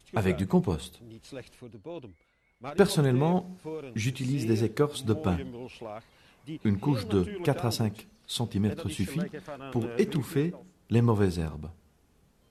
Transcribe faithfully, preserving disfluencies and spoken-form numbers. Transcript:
avec du compost. Personnellement, j'utilise des écorces de pin. Une couche de quatre à cinq centimètres suffit pour étouffer les mauvaises herbes.